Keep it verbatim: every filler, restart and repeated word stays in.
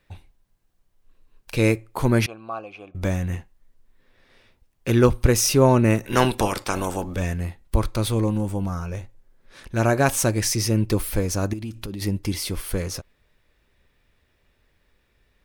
che come c'è il male c'è il bene, e l'oppressione non porta nuovo bene, porta solo nuovo male. La ragazza che si sente offesa ha diritto di sentirsi offesa.